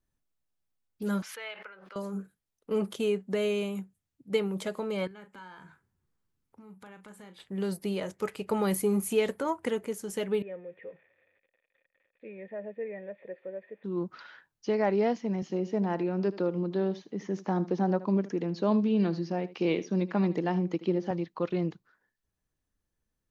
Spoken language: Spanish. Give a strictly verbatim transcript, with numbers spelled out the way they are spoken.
No sé, de pronto un kit de, de mucha comida enlatada, como para pasar los días, porque como es incierto, creo que eso serviría mucho. Sí, o sea, esas serían las tres cosas que tú llegarías en ese escenario donde todo el mundo s- se está empezando a convertir en zombie y no se sabe qué es, únicamente la gente quiere salir corriendo.